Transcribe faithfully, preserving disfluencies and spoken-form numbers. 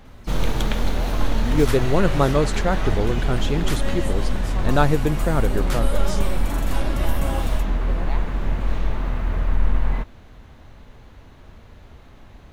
You have been one of my most tractable and conscientious pupils, and I have been proud of your progress.